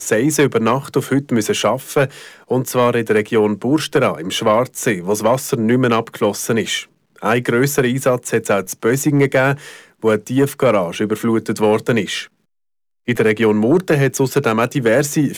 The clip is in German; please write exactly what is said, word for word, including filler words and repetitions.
Seisen über Nacht auf heute müssen arbeiten, und zwar in der Region Burstera im Schwarzsee, wo das Wasser nicht mehr abgeflossen ist. Ein grösserer Einsatz hat es auch in Bösingen gegeben, wo eine Tiefgarage überflutet worden ist. In der Region Murten hat es außerdem auch diverse